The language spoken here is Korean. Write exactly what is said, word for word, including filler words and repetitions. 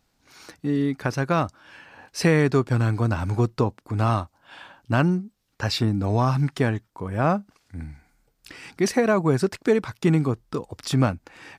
이 가사가 새해에도 변한 건 아무것도 없구나. 난 다시 너와 함께 할 거야. 음. 새해라고 해서 특별히 바뀌는 것도 없지만